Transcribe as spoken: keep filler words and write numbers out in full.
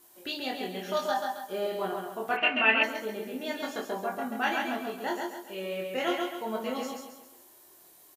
Piña peñajosa, eh, bueno, comparten varias, tiene pimientos, se comparten varias notitas, eh, pero como te digo,